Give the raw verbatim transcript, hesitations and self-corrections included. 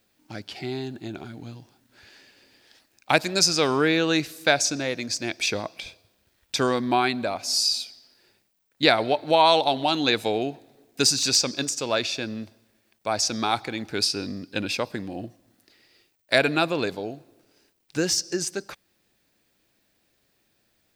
I can and I will. I think this is a really fascinating snapshot to remind us, yeah, while on one level, this is just some installation by some marketing person in a shopping mall, at another level, this is the